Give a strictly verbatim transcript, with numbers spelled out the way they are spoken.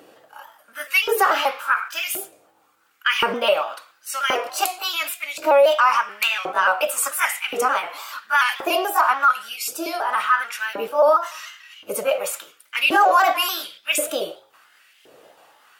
the things that I had practiced, I have nailed. So like chutney and spinach curry, I have nailed now. It's a success every time. But things that I'm not used to and I haven't tried before, it's a bit risky. And you don't want to be risky.